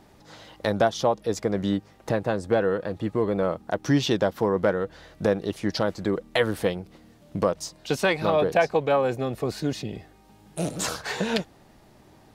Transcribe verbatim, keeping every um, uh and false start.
And that shot is going to be ten times better, and people are going to appreciate that photo better than if you're trying to do everything, but just like how great. Taco Bell is known for sushi.